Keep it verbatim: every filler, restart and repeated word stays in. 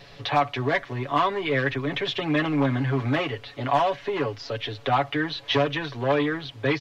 Talk directly on the air to interesting men and women who've made it in all fields such as doctors, judges, lawyers, basic